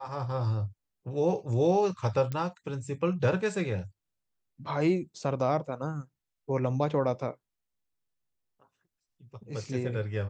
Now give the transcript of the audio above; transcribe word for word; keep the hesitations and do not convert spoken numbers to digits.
हाँ हाँ हाँ। वो वो खतरनाक प्रिंसिपल डर कैसे गया? भाई सरदार था ना, वो लंबा चौड़ा था, बच्चे से इसलिए। डर गया।